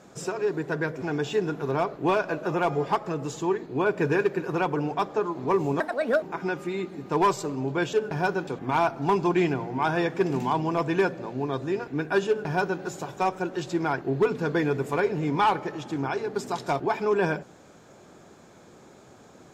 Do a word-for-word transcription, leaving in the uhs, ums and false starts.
الصاغية بطبيعتنا ماشيين للإضراب، والإضراب حقنا الدستوري وكذلك الإضراب المؤطر والمنظم. احنا في تواصل مباشر هذا مع منظورينا ومع هياكلنا ومع مناضلاتنا ومناضلينا من أجل هذا الاستحقاق الاجتماعي، وقلتها بين ظفرين هي معركة اجتماعية باستحقاق ونحن لها.